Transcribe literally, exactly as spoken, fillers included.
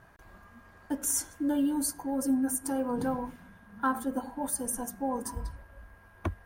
It's no use closing the stable door after the horses has bolted.